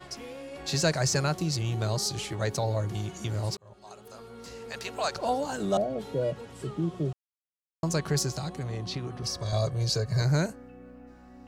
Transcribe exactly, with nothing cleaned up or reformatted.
She's like, I sent out these emails. So she writes all our e emails, or a lot of them. And people are like, oh, I love the, the people. Sounds like Chris is talking to me. And she would just smile at me. She's like, uh-huh.